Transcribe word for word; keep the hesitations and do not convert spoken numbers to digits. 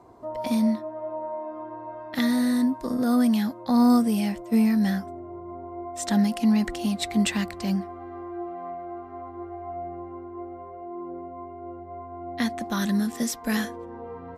in and blowing out all the air through your mouth, stomach and ribcage contracting. At the bottom of this breath,